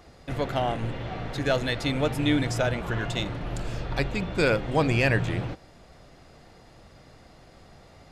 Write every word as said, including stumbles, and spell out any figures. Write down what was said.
InfoComm twenty eighteen, what's new and exciting for your team? I think the one, the energy.